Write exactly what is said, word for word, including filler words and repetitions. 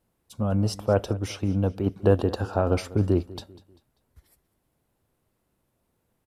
Nur ein nicht weiter beschriebener Betender literarisch belegt.